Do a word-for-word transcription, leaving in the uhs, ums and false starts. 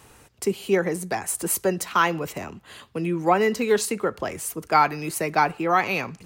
to hear his best, to spend time with him. When you run into your secret place with God and you say, God, here I am.